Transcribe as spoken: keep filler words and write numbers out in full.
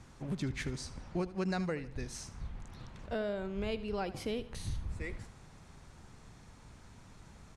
What would you choose? What what number is this? Uh, maybe like six. Six?